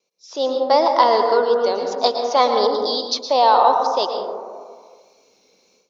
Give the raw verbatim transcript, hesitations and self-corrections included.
Simple algorithms examine each pair of segments.